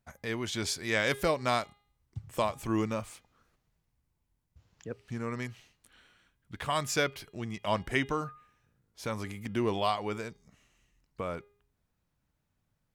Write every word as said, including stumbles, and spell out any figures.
it was just, yeah, it felt not thought through enough. Yep. You know what I mean? The concept, when you, on paper, sounds like you could do a lot with it, but